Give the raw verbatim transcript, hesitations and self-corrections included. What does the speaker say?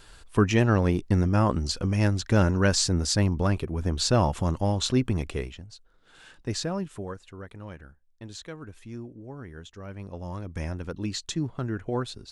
For generally, in the mountains, a man's gun rests in the same blanket with himself on all sleeping occasions. They sallied forth to reconnoiter, and discovered a few warriors driving along a band of at least two hundred horses.